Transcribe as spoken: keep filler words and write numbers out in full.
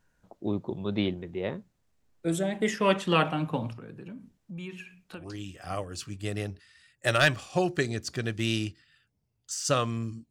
uygun mu değil mi diye? Özellikle şu açılardan kontrol ederim. Bir, tabii. Three hours we get in, and I'm hoping it's going to be some